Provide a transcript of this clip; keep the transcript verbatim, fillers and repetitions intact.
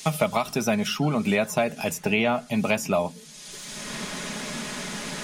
Er verbrachte seine Schul- und Lehrzeit als Dreher in Breslau.